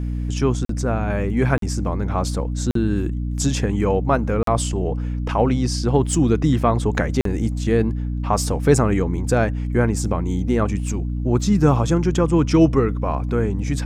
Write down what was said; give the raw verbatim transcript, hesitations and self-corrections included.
就是在约翰尼斯堡那个 hostel， 是之前由曼德拉所逃离时候住的地方所改建的一间 hostel， 非常的有名，在约翰尼斯堡你一定要去住。我记得好像就叫做 Joburg 吧，对，你去查